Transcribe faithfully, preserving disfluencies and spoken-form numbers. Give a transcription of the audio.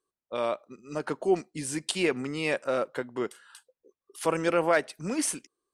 на каком языке мне как бы формировать мысль,